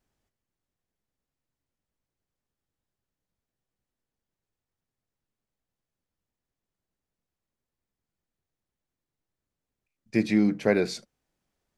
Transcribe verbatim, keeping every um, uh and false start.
Did you try to